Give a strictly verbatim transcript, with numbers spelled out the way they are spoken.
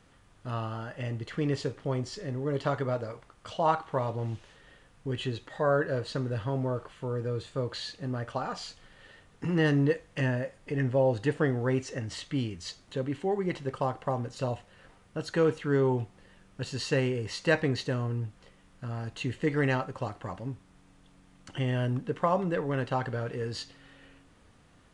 uh, and betweenness of points, and we're going to talk about the clock problem, which is part of some of the homework for those folks in my class. And uh, it involves differing rates and speeds. So before we get to the clock problem itself, let's go through, let's just say, a stepping stone uh, to figuring out the clock problem. And the problem that we're going to talk about is